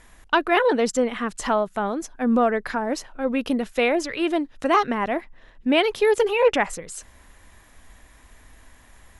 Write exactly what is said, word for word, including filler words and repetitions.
Our grandmothers didn't have telephones, or motor cars, or weekend affairs, or even, for that matter, manicures and hairdressers.